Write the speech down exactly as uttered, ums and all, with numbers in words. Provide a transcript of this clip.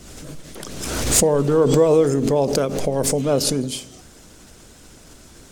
for dear brother who brought that powerful message.